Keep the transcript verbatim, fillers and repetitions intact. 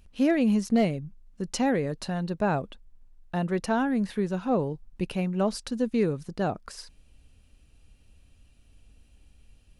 Hearing his name, the terrier turned about, and retiring through the hole, became lost to the view of the ducks.